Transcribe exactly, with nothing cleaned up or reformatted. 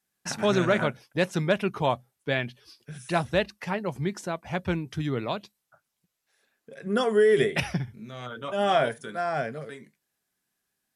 For the record, that's a metalcore band. Does that kind of mix-up happen to you a lot? Not really. no, not, no, not often. No, not. I think